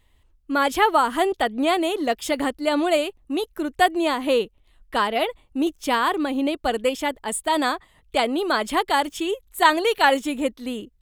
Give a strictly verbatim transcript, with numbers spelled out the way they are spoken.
माझ्या वाहन तज्ज्ञाने लक्ष घातल्यामुळे मी कृतज्ञ आहे, कारण मी चार महिने परदेशात असताना त्यांनी माझ्या कारची चांगली काळजी घेतली.